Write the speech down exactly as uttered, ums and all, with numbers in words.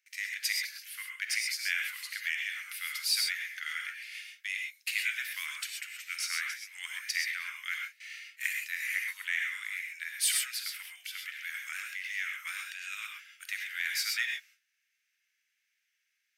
Det er betingelsen for betingelsen af, at folk skal med hjælp, så vil han gøre det. Vi kender det fra to tusind og seksten, hvor han talte om, at han kunne lave en sundhedsreform, som ville være meget billigere og meget bedre, og det ville være så nemt.